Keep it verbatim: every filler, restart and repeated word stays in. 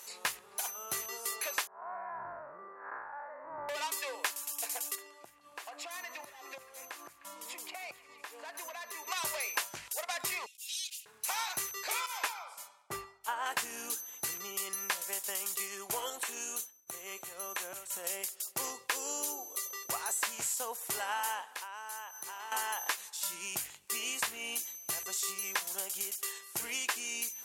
Cause what I'm doing, I'm trying to do what I'm doing, but you can't. Cause I do what I do my way. What about you? Huh? Come on! I do any and everything you want to make your girl say, ooh, ooh, why is he so fly? She please me, never she wanna get freaky